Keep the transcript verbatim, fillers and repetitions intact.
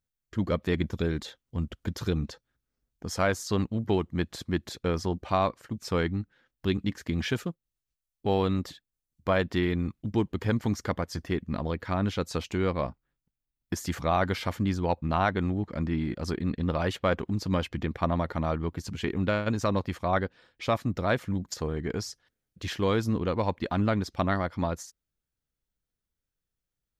Flugabwehr gedrillt und getrimmt. Das heißt, so ein U-Boot mit, mit äh, so ein paar Flugzeugen bringt nichts gegen Schiffe. Und bei den U-Boot-Bekämpfungskapazitäten amerikanischer Zerstörer ist die Frage, schaffen die es überhaupt nah genug an die, also in, in Reichweite, um zum Beispiel den Panama-Kanal wirklich zu beschädigen. Und dann ist auch noch die Frage, schaffen drei Flugzeuge es, die Schleusen oder überhaupt die Anlagen des Panama-Kanals